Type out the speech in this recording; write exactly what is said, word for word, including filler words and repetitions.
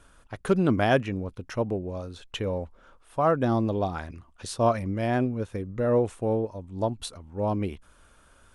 I couldn't imagine what the trouble was till, far down the line, I saw a man with a barrel full of lumps of raw meat.